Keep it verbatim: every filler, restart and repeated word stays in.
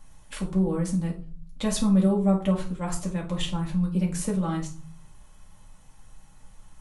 for Boer, isn't it? Just when we'd all rubbed off the rust of our bush life and we're getting civilised.